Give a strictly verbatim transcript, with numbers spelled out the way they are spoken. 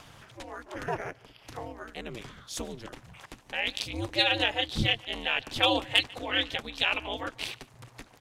Enemy soldier. Hey, can you get on the headset and uh, tell headquarters that we got him over?